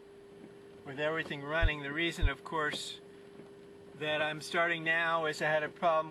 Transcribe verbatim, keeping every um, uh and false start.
with everything running. The reason, of course, that I'm starting now is I had a problem